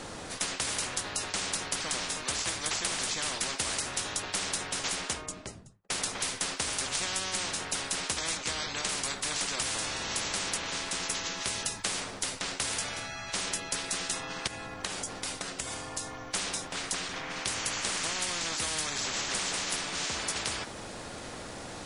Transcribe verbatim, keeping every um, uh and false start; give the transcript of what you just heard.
Come on, let's see, let's see what the channel looks like. The channel ain't got nothing but this stuff on it. Following is only subscription.